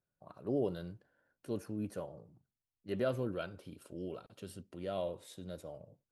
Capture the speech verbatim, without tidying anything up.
啊。如果我能做出一种，也不要说软体服务啦，就是不要是那种